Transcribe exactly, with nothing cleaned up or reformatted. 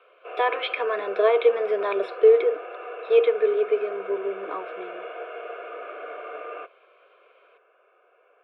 Dadurch kann man ein dreidimensionales Bild in jedem beliebigen Volumen aufnehmen.